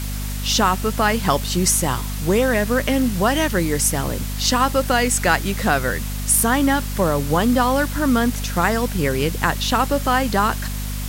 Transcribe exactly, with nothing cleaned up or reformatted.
Shopify helps you sell wherever and whatever you're selling. Shopify's got you covered. Sign up for a one dollar per month trial period at shopify dot com.